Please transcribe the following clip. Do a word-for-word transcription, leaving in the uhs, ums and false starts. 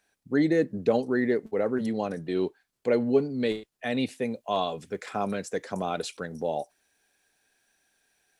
read it, don't read it, whatever you want to do. But I wouldn't make anything of the comments that come out of spring ball.